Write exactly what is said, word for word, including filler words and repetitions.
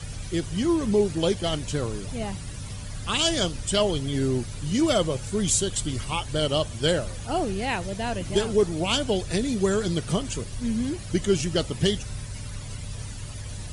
If you remove Lake Ontario, yeah. I am telling you, you have a three sixty hotbed up there. Oh, yeah, without a doubt. That would rival anywhere in the country. Mm-hmm. Because you've got the Patriots.